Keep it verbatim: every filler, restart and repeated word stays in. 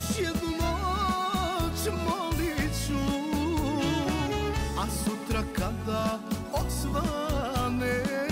jednu noć molit ću, a sutra kada odsvane